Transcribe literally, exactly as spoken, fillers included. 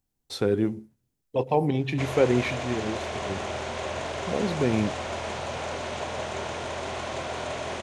Série totalmente diferente de Yellowstone. Mas bem,